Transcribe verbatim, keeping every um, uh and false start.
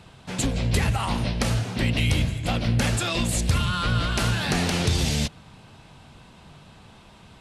Together beneath the metal sky.